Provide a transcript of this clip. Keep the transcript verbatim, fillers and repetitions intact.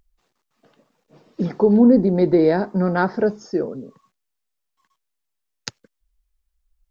Il comune di Medea non ha frazioni.